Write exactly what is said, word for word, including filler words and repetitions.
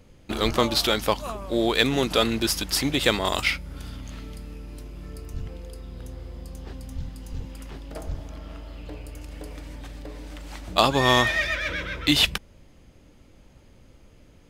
Und irgendwann bist du einfach O M und dann bist du ziemlich am Arsch. Aber ich